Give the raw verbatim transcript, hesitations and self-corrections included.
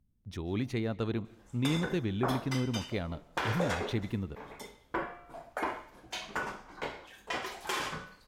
ജോലി ചെയ്യാത്തവരും നിയമത്തെ വെല്ലുവിളിക്കുന്നവരുമൊക്കെയാണ് എന്നെ ആക്ഷേപിക്കുന്നത്.